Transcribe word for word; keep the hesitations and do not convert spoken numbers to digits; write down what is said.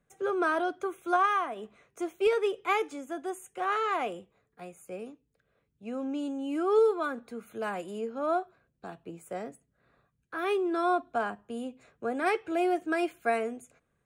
Desplomado to fly, to feel the edges of the sky. I say. You mean you want to fly, hijo? Papi says. I know, Papi. When I play with my friends,